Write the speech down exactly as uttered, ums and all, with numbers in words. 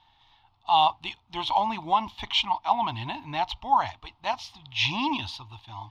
Uh, the, there's only one fictional element in it, and that's Borat. But that's the genius of the film.